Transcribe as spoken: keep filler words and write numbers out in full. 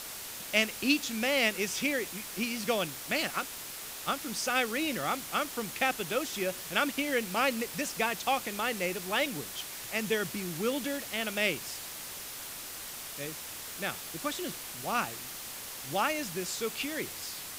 And each man is here, he's going, man, I'm, I'm from Cyrene, or I'm, I'm from Cappadocia, and I'm hearing my, this guy talking my native language. And they're bewildered and amazed. Okay? Now, the question is, why? Why is this so curious?